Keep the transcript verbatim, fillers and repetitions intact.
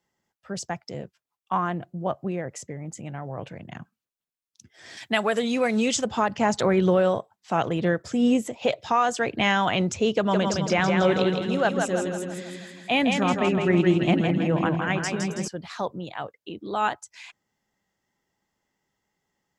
perspective on what we are experiencing in our world right now. Now, whether you are new to the podcast or a loyal thought leader, please hit pause right now and take a moment, moment to download, download a few episodes, episodes and, and drop a rating and review on iTunes. iTunes. This would help me out a lot.